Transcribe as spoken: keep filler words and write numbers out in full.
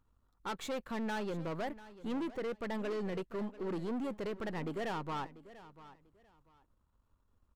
அக்ஷய் கண்ணா என்பவர் இந்தி திரைப்படங்களில் நடிக்கும் ஒரு இந்திய திரைப்பட நடிகர் ஆவார்.